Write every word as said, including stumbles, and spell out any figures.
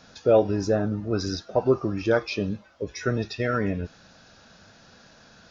Spelled his end was his public rejection of Trinitarianism.